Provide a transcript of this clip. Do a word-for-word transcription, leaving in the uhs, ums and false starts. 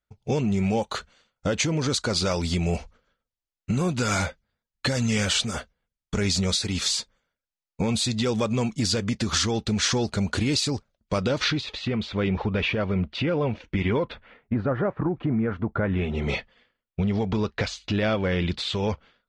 Он не мог, о чем уже сказал ему. «Ну да, конечно», — произнес Ривз. Он сидел в одном из обитых желтым шелком кресел, подавшись всем своим худощавым телом вперед и зажав руки между коленями. У него было костлявое лицо,